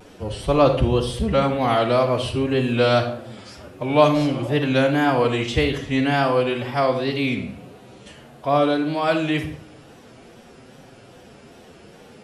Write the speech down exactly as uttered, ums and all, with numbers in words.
والصلاة والسلام على رسول الله. اللهم اغفر لنا ولشيخنا وللحاضرين. قال المؤلف